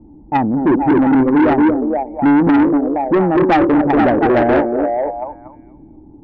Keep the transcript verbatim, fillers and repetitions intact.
อ่านหนังสือพิมพ์มีหรือยังรู้ไหมเรื่องนั้นกลายเป็นข่าวใหญ่ไปแล้ว